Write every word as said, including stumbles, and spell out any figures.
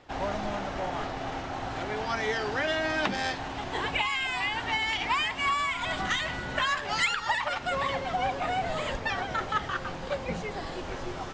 Put them on the barn. And we want to hear ribbit. Okay, ribbit, ribbit. I'm stuck. Keep your shoes on, keep your shoes on.